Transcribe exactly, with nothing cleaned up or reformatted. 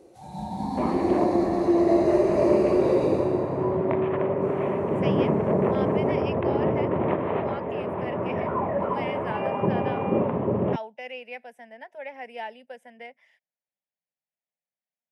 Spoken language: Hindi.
सही है। वहाँ पे ना एक और है, वहाँ केव करके है। तो मैं ज़्यादा से ज़्यादा आउटर एरिया पसंद है ना, थोड़े हरियाली पसंद है।